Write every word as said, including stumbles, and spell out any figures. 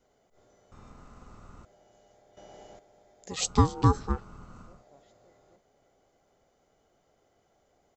Ты что, сдохла?